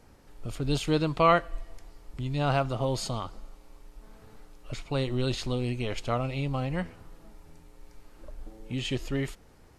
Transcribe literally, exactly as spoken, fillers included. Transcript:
But for this rhythm part, you now have the whole song. Let's play it really slowly together. Start on A minor. Use your three